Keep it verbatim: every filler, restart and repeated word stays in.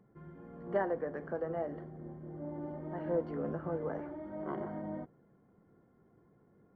Gallagher, the colonel. I heard you in the hallway. Oh.